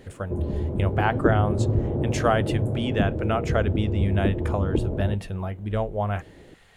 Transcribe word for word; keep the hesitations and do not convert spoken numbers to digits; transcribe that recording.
different, you know, backgrounds and try to be that, but not try to be the United Colors of Benetton. Like, we don't want to